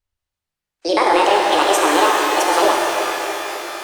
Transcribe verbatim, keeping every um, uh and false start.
Li va prometre que d'aquesta manera es posaria.